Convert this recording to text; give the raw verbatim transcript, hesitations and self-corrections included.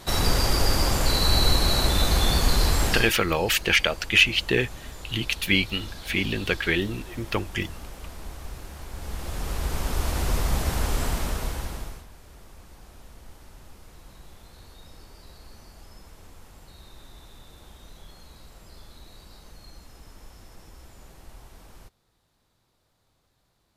Der Verlauf der Stadtgeschichte liegt wegen fehlender Quellen im Dunkeln.